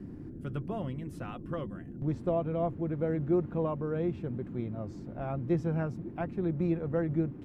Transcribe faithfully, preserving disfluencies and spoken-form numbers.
for the Boeing and Saab program. We started off with a very good collaboration between us, and this has actually been a very good